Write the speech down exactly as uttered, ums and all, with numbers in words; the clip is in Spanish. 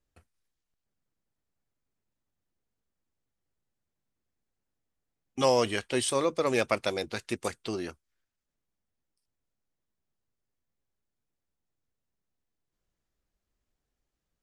No, yo estoy solo, pero mi apartamento es tipo estudio.